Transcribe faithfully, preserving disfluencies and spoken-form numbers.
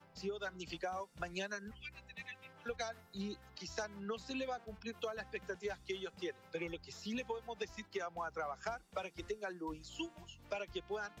sido damnificados, mañana no van a tener el mismo local y quizás no se le va a cumplir todas las expectativas que ellos tienen. Pero lo que sí le podemos decir que vamos a trabajar para que tengan los insumos, para que puedan